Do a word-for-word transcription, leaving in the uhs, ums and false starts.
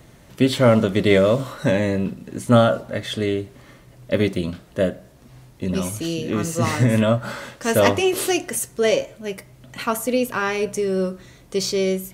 feature on the video, and it's not actually everything that you know we see on vlogs. You know, because so, I think it's like split. Like how Suri's I do dishes,